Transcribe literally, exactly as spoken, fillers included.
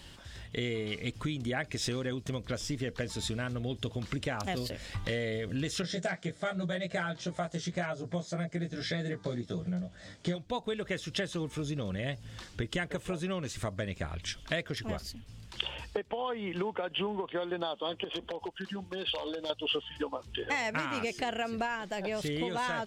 E, e quindi anche se ora è ultimo in classifica e penso sia un anno molto complicato, eh sì. eh, le società che fanno bene calcio, fateci caso, possono anche retrocedere e poi ritornano, che è un po' quello che è successo col Frosinone, eh? Perché anche a Frosinone si fa bene calcio. Eccoci qua. Eh sì. E poi Luca, aggiungo che ho allenato, anche se poco più di un mese, ho allenato suo figlio Matteo. Eh, vedi ah, che sì, carambata sì. che ho sì, scovato.